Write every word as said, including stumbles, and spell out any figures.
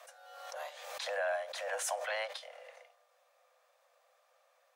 Ouais. Qu'il a, qu'il a samplé, qui est...